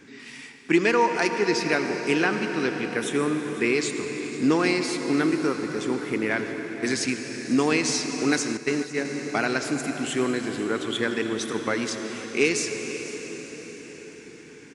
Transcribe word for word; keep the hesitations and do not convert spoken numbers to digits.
Primero hay que decir algo, el ámbito de aplicación de esto no es un ámbito de aplicación general, es decir, no es una sentencia para las instituciones de seguridad social de nuestro país, es